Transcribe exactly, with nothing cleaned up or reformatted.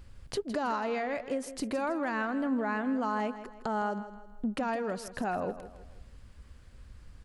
To gyre is to go round and round like a gyroscope.